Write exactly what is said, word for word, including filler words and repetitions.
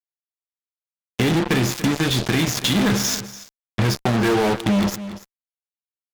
Ele precisa de três dias? Respondeu o alquimista.